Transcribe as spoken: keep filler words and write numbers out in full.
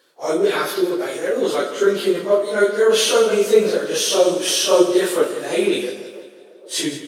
I would have to obey their laws, like drinking. You know, there are so many things that are just so, so different and alien to